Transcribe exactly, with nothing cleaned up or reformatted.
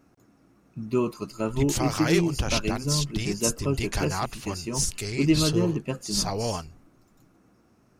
Die Pfarrei unterstand stets dem Dekanat von Sceaux-Sauernes.